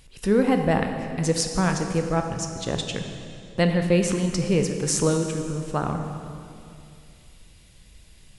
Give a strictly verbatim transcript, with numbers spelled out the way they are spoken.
He threw her head back, as if surprised at the abruptness of the gesture. Then her face leaned to his with the slow droop of a flower.